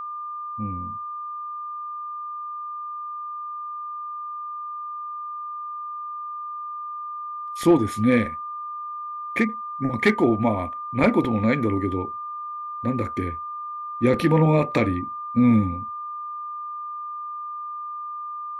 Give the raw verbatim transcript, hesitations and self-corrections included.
うん。そうですね。け、まあ、結構、まあ、ないこともないんだろうけど、なんだっけ。焼き物があったり、うん。